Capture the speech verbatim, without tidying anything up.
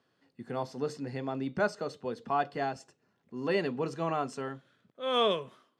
You can also listen to him on the Best Coast Boys podcast. Landon, what is going on, sir? Oh,